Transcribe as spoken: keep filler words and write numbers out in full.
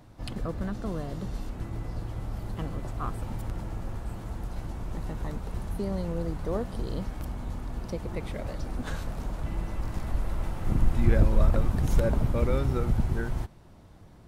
You open up the lid, and it looks awesome. If I'm feeling really dorky, take a picture of it. Do you have a lot of cassette photos of your